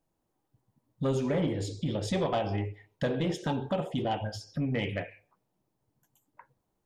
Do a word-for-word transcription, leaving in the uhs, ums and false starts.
Les orelles i la seva base també estan perfilades en negre.